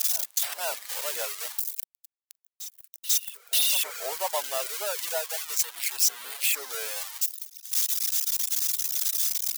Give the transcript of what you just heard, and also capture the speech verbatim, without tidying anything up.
He, he, ona geldi. O, zaman, o zamanlarda da irademle çalışıyorsun. Bir şey oluyor yani.